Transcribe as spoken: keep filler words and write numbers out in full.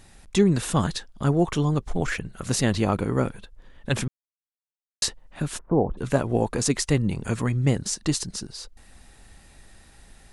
During the fight, I walked along a portion of the Santiago Road, and from have thought of that walk as extending over immense distances.